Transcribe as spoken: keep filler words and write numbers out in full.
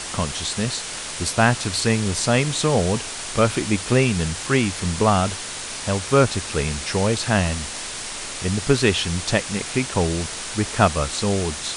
consciousness was that of seeing the same sword, perfectly clean and free from blood, held vertically in Troy's hand, in the position technically called recover swords.